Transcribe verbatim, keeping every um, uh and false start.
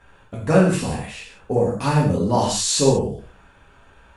a gun flash, or I'm a lost soul.